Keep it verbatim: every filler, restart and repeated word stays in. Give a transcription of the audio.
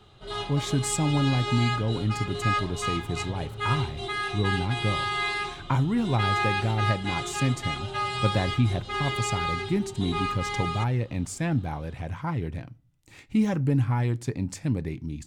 Or should someone like me go into the temple to save his life? I will not go. I realized that God had not sent him, but that he had prophesied against me because Tobiah and Sanballat had hired him. He had been hired to intimidate me,